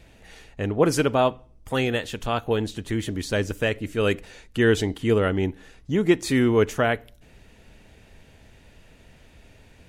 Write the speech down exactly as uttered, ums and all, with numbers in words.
And what is it about playing at Chautauqua Institution besides the fact you feel like Garrison Keillor? I mean, you get to attract